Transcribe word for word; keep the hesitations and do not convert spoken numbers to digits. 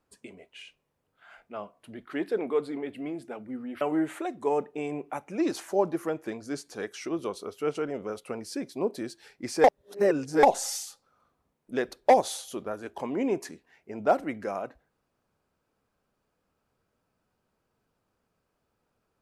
image. Now, to be created in God's image means that we, re we reflect God in at least four different things this text shows us, especially in verse twenty-six. Notice, it says, let us, let us, so there's a community. In that regard,